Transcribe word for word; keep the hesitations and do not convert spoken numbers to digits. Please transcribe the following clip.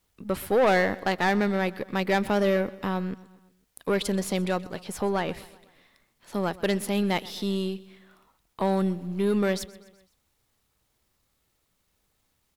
before, like, I remember my my grandfather um, worked in the same job, like, his whole life, his whole life. But in saying that, he owned numerous